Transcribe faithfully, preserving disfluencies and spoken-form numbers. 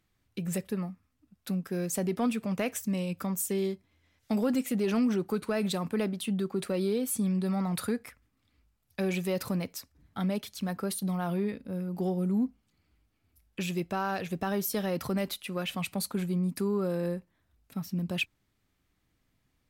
Exactement. Donc euh, ça dépend du contexte, mais quand c'est... En gros, dès que c'est des gens que je côtoie et que j'ai un peu l'habitude de côtoyer, s'ils me demandent un truc, euh, je vais être honnête. Un mec qui m'accoste dans la rue, euh, gros relou, je vais pas, je vais pas réussir à être honnête, tu vois. Enfin, je pense que je vais mytho... Euh... Enfin, c'est même pas...